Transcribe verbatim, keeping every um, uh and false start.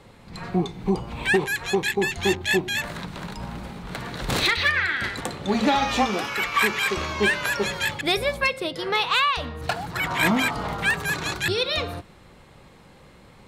Oh, oh, oh, oh, oh, oh, oh. Ha-ha! We got you! This is for taking my eggs! Huh? You didn't